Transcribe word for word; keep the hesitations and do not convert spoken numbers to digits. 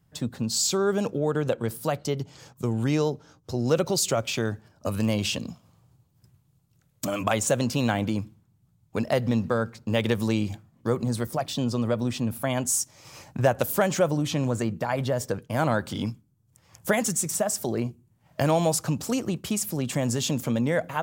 to conserve an order that reflected the real political structure of the nation. Um, by seventeen ninety, when Edmund Burke negatively wrote in his Reflections on the Revolution of France that the French Revolution was a digest of anarchy, France had successfully and almost completely peacefully transitioned from a near